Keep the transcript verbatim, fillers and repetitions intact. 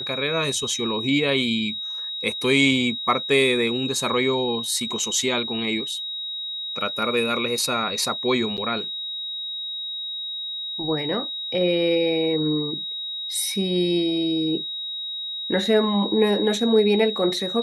carrera de sociología y estoy parte de un desarrollo psicosocial con ellos, tratar de darles esa, ese apoyo moral. Bueno, em, si no sé, mu- no no sé muy bien el consejo